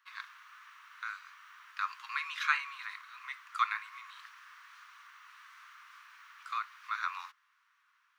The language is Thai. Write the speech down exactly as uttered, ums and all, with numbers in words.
เออแต่ผมไม่มีไข้มีอะไรไม่ก่อนหน้านี้ไม่มีก็มาหาหมอ